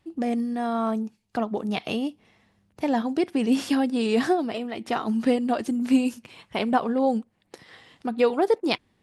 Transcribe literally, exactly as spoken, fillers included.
bên ờ, câu lạc bộ nhảy. Thế là không biết vì lý do gì á mà em lại chọn bên hội sinh viên, thì em đậu luôn. Mặc dù cũng rất thích nhảy.